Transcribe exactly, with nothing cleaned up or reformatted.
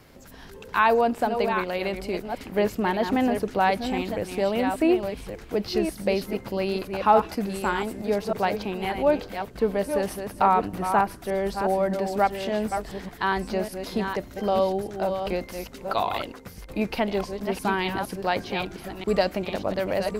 I want something related to risk management and supply chain resiliency, which is basically how to design your supply chain network to resist um, disasters or disruptions and just keep the flow of goods going. You can just design a supply chain without thinking about the risk.